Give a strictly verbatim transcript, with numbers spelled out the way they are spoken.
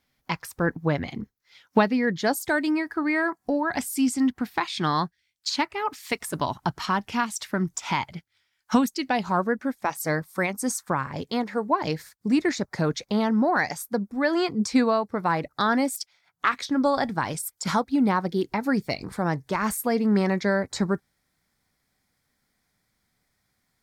expert women. Whether you're just starting your career or a seasoned professional, check out Fixable, a podcast from TED. Hosted by Harvard professor Frances Frei and her wife, leadership coach Anne Morris, the brilliant duo provide honest, actionable advice to help you navigate everything from a gaslighting manager to re-